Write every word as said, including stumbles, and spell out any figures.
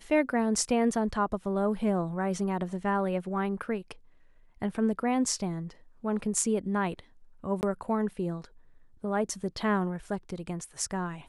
Fairground stands on top of a low hill rising out of the valley of Wine Creek, and from the grandstand, one can see at night, over a cornfield, the lights of the town reflected against the sky.